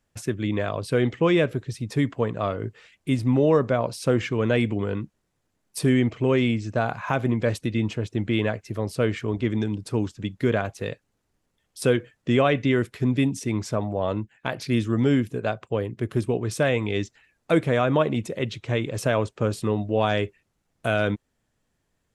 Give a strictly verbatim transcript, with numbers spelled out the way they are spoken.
massively now. So employee advocacy two point oh is more about social enablement to employees that have an invested interest in being active on social and giving them the tools to be good at it. So the idea of convincing someone actually is removed at that point, because what we're saying is, okay, I might need to educate a salesperson on why um,